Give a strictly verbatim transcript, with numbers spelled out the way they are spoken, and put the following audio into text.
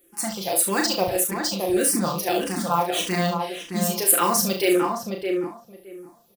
Tatsächlich als Politiker, als Politiker müssen wir uns ja auch die Frage stellen, wie sieht es aus mit dem, aus mit dem